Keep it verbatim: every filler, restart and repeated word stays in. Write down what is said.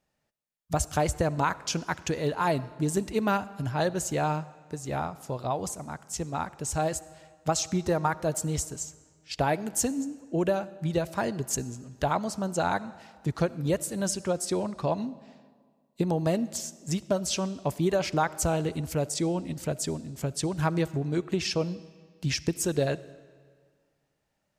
Was preist der Markt schon aktuell ein? Wir sind immer ein halbes Jahr bis Jahr voraus am Aktienmarkt. Das heißt, was spielt der Markt als nächstes? Steigende Zinsen oder wieder fallende Zinsen? Und da muss man sagen, wir könnten jetzt in eine Situation kommen, im Moment sieht man es schon auf jeder Schlagzeile, Inflation, Inflation, Inflation, haben wir womöglich schon die Spitze der